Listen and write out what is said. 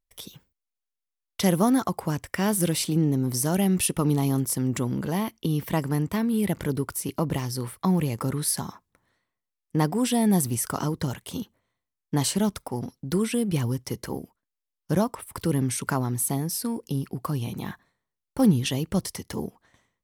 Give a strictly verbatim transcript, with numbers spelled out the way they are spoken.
Czerwona okładka z roślinnym wzorem przypominającym dżunglę i fragmentami reprodukcji obrazów Henri'ego Rousseau. Na górze nazwisko autorki. Na środku duży biały tytuł. Rok, w którym szukałam sensu i ukojenia. Poniżej podtytuł.